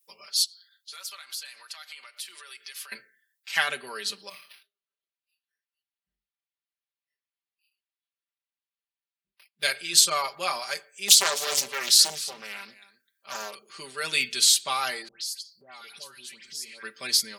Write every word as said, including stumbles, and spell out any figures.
of us. So that's what I'm saying. We're talking about two really different categories of love. That Esau, well, I, Esau was a very sinful man uh, who really despised God, every place in the Old